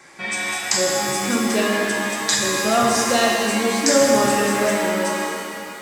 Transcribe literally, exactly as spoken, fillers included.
Curtains come down, the dogs stack, and there's no one around.